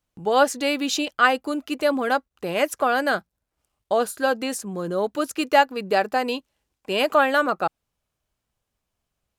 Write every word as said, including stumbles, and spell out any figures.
बस day विशीं आयकून कितें म्हणप तेंच कळना. असलो दीस मनोवपूच कित्याक विद्यार्थ्यांनी तें कळना म्हाका.